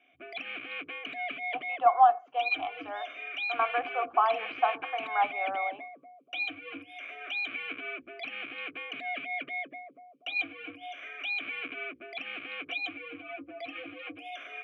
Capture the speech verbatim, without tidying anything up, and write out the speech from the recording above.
If you don't want skin cancer, remember to apply your sun cream regularly.